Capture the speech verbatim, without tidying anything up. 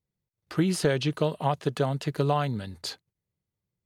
Presurgical orthodontic alignment.